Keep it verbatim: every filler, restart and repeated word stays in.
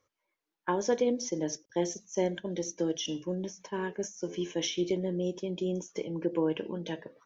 Außerdem sind das Pressezentrum des Deutschen Bundestages sowie verschiedene Mediendienste im Gebäude untergebracht.